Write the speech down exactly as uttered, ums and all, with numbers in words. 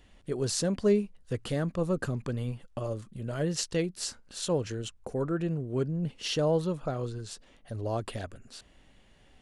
It was simply the camp of a company of United States soldiers quartered in wooden shells of houses and log cabins.